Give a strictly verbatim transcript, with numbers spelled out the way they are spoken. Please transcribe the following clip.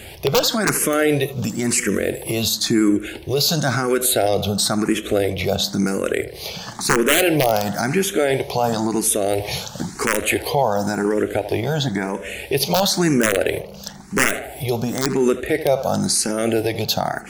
The best way to find the instrument is to listen to how it sounds when somebody's playing just the melody. So with that in mind, I'm just going to play a little song called Chikora that I wrote a couple of years ago. It's mostly melody, but you'll be able to pick up on the sound of the guitar.